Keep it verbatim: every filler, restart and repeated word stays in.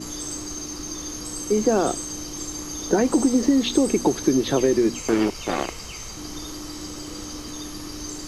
え、じゃあ、外国人選手と結構普通に喋るというか。